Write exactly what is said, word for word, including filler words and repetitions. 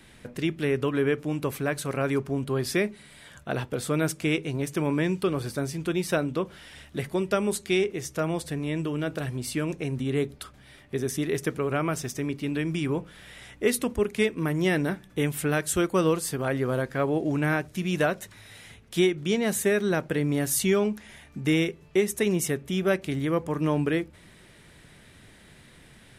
doble u doble u doble u punto flaxoradio punto es. A las personas que en este momento nos están sintonizando, les contamos que estamos teniendo una transmisión en directo. Es decir, este programa se está emitiendo en vivo. Esto porque mañana en Flaxo Ecuador se va a llevar a cabo una actividad que viene a ser la premiación de esta iniciativa que lleva por nombre